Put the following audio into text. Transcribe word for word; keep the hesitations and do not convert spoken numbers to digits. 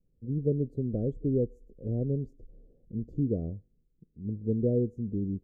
wie wenn du zum Beispiel jetzt hernimmst einen Tiger, und wenn der jetzt ein Baby